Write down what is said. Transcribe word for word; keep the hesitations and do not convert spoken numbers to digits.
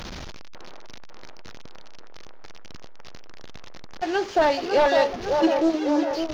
Não sei, olha,